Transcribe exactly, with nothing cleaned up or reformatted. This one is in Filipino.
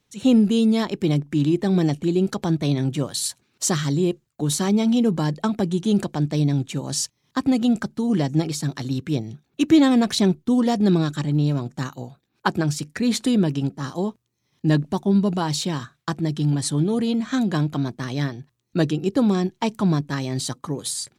Hindi niya ipinagpilitang manatiling kapantay ng Diyos. Sa halip, kusa niyang hinubad ang pagiging kapantay ng Diyos at naging katulad ng isang alipin. Ipinanganak siyang tulad ng mga karaniwang tao. At nang si Kristo'y maging tao, nagpakumbaba siya at naging masunurin hanggang kamatayan. Maging ito man ay kamatayan sa krus.